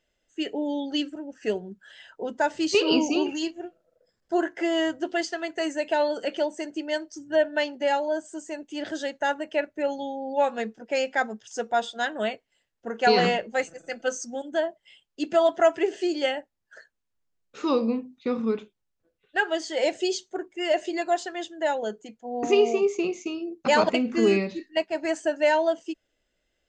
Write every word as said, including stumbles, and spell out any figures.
o livro, o filme. Está fixe sim, o, sim. o livro, porque depois também tens aquele, aquele sentimento da mãe dela se sentir rejeitada, quer pelo homem, porque aí acaba por se apaixonar, não é? Porque ela yeah. é, vai ser sempre a segunda, e pela própria filha. Fogo, que horror. Não, mas é fixe porque a filha gosta mesmo dela, tipo... Sim, sim, sim, sim. Ela ah, pá, tem que, que tipo, na cabeça dela fica